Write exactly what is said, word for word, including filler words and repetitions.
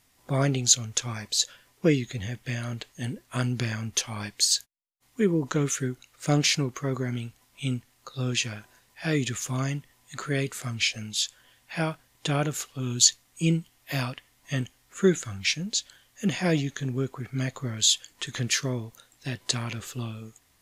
bindings on types, where you can have bound and unbound types. We will go through functional programming in Clojure, how you define and create functions, how data flows in, out, and through functions, and how you can work with macros to control that data flow.